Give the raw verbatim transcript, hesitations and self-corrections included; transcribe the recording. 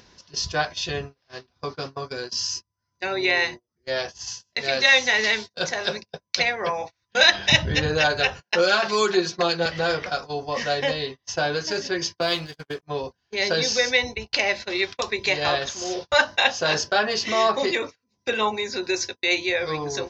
Distraction and Hugger Muggers. Oh, yeah. Yes. If yes. you don't know them, tell them clear off. We don't know. Well, our audience might not know about all what they mean. So let's just explain a little bit more. Yeah, so, you women, be careful. You'll probably get yes. helped more. So Spanish market. All your belongings will disappear, earrings oh, and